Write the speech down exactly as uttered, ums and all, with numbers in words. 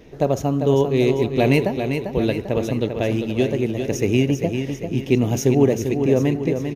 está pasando eh, el planeta, por la que está pasando el país Quillota, que es la escasez hídrica, y que nos asegura que efectivamente